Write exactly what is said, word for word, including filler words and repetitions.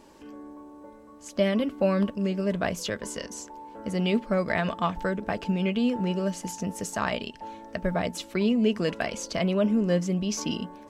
Stand Informed Legal Advice Services is a new program offered by Community Legal Assistance Society that provides free legal advice to anyone who lives in B C